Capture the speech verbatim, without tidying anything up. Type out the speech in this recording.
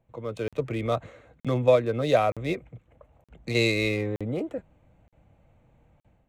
come ho già detto prima, non voglio annoiarvi e niente.